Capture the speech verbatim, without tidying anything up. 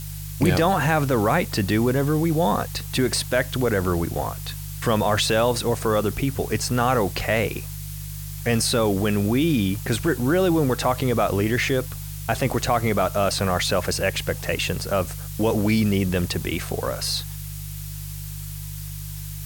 We yep. don't have the right to do whatever we want, to expect whatever we want from ourselves or for other people. It's not okay. And so when we, because really when we're talking about leadership, I think we're talking about us and our selfish expectations of what we need them to be for us.